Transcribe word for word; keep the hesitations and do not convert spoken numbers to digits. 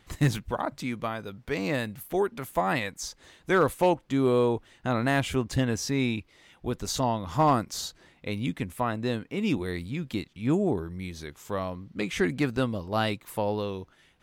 is brought to you by the band Fort Defiance. They're a folk duo out of Nashville, Tennessee, with the song Haunts, and you can find them anywhere you get your music from. Make sure to give them a like, follow,